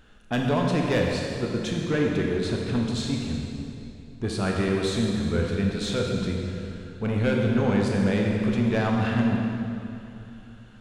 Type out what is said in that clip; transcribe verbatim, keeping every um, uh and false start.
And Dante guessed that the two gravediggers had come to seek him. This idea was soon converted into certainty when he heard the noise they made in putting down the hammer.